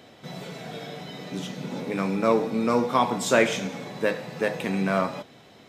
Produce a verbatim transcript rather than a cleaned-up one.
There's, you know, no no compensation that that can uh,